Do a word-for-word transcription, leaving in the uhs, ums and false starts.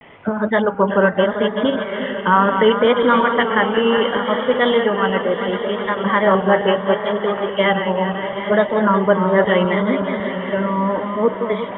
छह हजार लोक डेथ होती से डेथ नंबर टा खाली हॉस्पिटल जो मैंने डेथ होती बाहर अलग डेथ पेसेंट केयर होम गुड़ा सब नंबर दिया जाए तेणु बहुत